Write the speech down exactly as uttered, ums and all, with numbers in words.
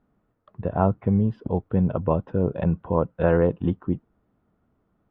The alchemist opened a bottle and poured a red liquid.